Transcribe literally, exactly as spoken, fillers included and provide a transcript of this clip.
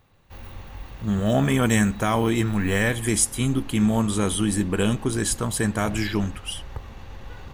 Um homem oriental e mulher vestindo quimonos azuis e brancos estão sentados juntos.